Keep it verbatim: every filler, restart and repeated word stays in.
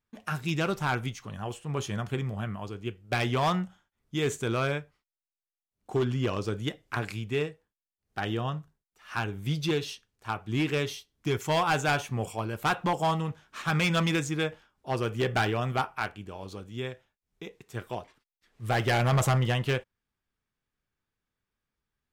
عقیده رو ترویج کنین. حواستون باشه اینم خیلی مهمه. آزادی بیان یه اصطلاح کلیه. آزادی عقیده، بیان، ترویجش، تبلیغش، دفاع ازش، مخالفت با قانون، همه اینا میره زیر آزادی بیان و عقیده، آزادی اعتقاد. وگرنه مثلا میگن که